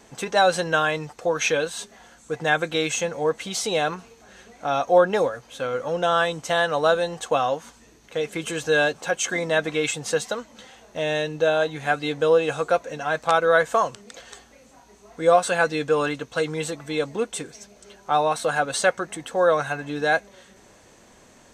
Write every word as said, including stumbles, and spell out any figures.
two thousand nine Porsches with navigation or P C M uh, or newer. So oh nine, ten, eleven, twelve. Okay, it features the touchscreen navigation system, and uh, you have the ability to hook up an iPod or iPhone. We also have the ability to play music via Bluetooth. I'll also have a separate tutorial on how to do that